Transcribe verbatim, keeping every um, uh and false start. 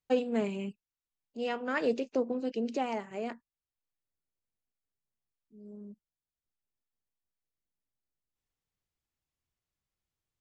Khi mà nghe ông nói vậy chắc tôi cũng phải kiểm tra lại á. Ừ.